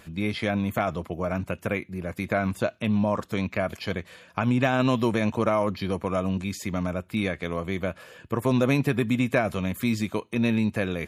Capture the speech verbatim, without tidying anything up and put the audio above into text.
Dieci anni fa, dopo quarantatré di latitanza, è morto in carcere a Milano, dove ancora oggi, dopo la lunghissima malattia che lo aveva profondamente debilitato nel fisico e nell'intelletto,